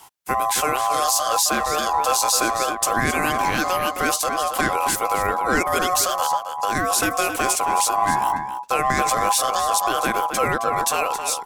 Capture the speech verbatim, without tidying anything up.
Premature is a secret, that's a secret. Reader and gather and rest of my players for their red-winning summon. I receive their customers in me. Their music of summon is building up to returns.